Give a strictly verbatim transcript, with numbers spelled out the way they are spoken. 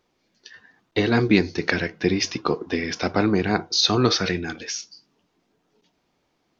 El ambiente característico de esta palmera son los arenales.